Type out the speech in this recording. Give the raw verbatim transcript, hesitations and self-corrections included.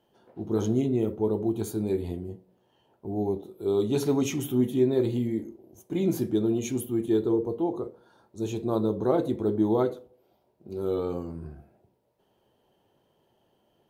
упражнения по работе с энергиями. Вот. Если вы чувствуете энергию в принципе, но не чувствуете этого потока, значит, надо брать и пробивать